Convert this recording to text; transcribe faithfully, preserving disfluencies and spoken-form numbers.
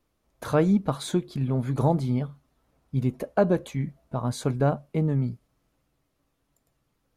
Trahi par ceux qui l'ont vu grandir, il est abattu par un soldat ennemi.